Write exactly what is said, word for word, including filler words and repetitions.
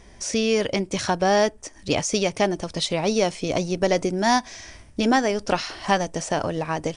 تصير انتخابات رئاسية كانت أو تشريعية في أي بلد ما، لماذا يطرح هذا التساؤل العادل؟